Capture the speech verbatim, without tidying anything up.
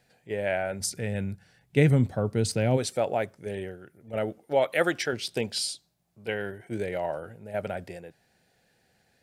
Yeah, and and gave them purpose. They always felt like they're when I well, every church thinks they're who they are and they have an identity.